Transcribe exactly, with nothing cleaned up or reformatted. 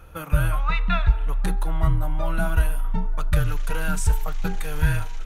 Perrea, los que comandamos la brea. Pa' que lo crea hace falta que vea.